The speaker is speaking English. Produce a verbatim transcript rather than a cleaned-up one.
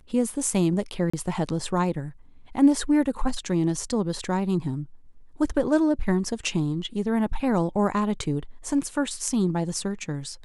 He is the same that carries the headless rider, and this weird equestrian is still bestriding him, with but little appearance of change either in apparel or attitude since first seen by the searchers.